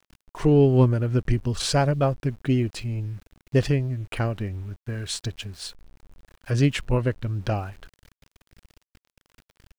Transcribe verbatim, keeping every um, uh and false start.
Cruel women of the people sat about the guillotine, knitting and counting with their stitches, as each poor victim died.